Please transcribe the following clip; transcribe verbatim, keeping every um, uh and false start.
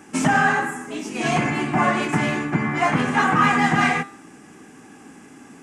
Stolz, ich gehe in die Politik, wer nicht auf meine Rechte